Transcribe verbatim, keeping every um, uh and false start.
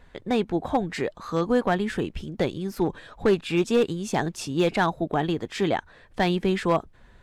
内部控制、合规管理水平等因素会直接影响企业账户管理的质量。范一飞说，